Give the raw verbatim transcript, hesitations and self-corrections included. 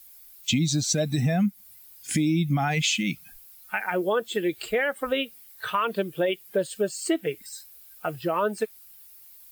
Jesus said to him, "Feed my sheep." I, I want you to carefully contemplate the specifics of John's